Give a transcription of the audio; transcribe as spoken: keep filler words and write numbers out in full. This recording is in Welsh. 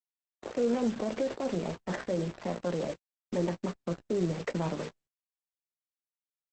Trwy member gerddoriaeth a chreu cerddoriaeth, mae'n adnabod ffeimiau cyfarwydd.